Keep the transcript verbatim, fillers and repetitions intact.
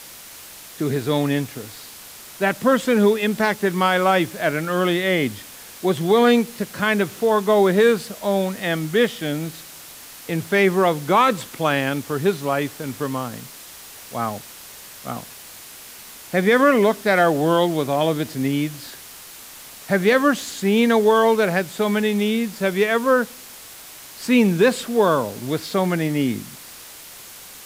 to his own interests. That person who impacted my life at an early age was willing to kind of forego his own ambitions in favor of God's plan for his life and for mine. Wow. Wow. Have you ever looked at our world with all of its needs? Have you ever seen a world that had so many needs? Have you ever seen this world with so many needs?